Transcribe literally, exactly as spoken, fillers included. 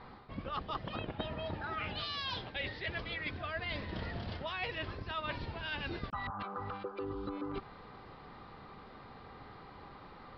I shouldn't be recording! Why? This is so much fun!